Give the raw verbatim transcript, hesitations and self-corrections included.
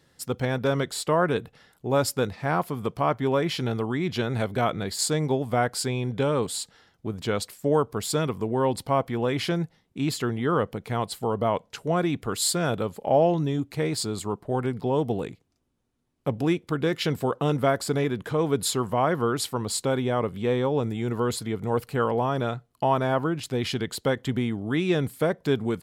Since the pandemic started, less than half of the population in the region have gotten a single vaccine dose. With just four percent of the world's population, Eastern Europe accounts for about twenty percent of all new cases reported globally. A bleak prediction for unvaccinated COVID survivors from a study out of Yale and the University of North Carolina. On average, they should expect to be reinfected with